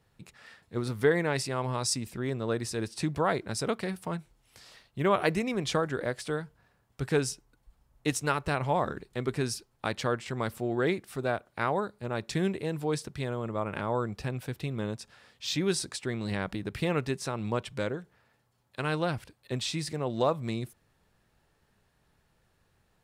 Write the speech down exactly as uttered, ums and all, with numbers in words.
It was a very nice Yamaha C three, and the lady said, it's too bright. And I said, okay, fine. You know what? I didn't even charge her extra because it's not that hard. And because I charged her my full rate for that hour, and I tuned and voiced the piano in about an hour and ten, fifteen minutes. She was extremely happy. The piano did sound much better, and I left. And she's going to love me